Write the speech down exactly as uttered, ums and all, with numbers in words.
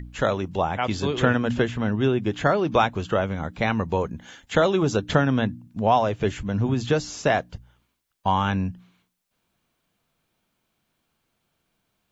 Charlie Black. Absolutely. He's a tournament fisherman, really good. Charlie Black was driving our camera boat, and Charlie was a tournament walleye fisherman who was just set on